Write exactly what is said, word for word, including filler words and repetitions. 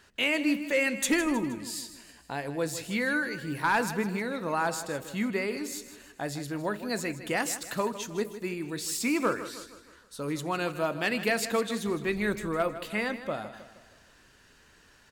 Andy Fantuz uh, was here. He has been here the last uh, few days as he's been working as a guest coach with the Receivers. So he's one of uh, many guest coaches who have been here throughout camp. Uh,